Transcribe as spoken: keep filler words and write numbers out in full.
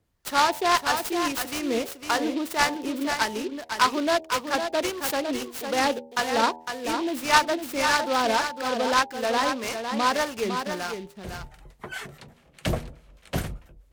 छह सौ अस्सी ईस्वी में अल हुसैन इब्न अली अहुनत इकहत्तरवीं सही उबैद अल्लाह इब्न जियादत सेना द्वारा करबला की लड़ाई में मारल गेल छला।